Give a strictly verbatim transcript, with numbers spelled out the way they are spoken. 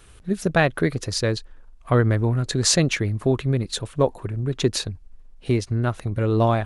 If the bad cricketer says, "I remember when I took a century in forty minutes off Lockwood and Richardson," he is nothing but a liar.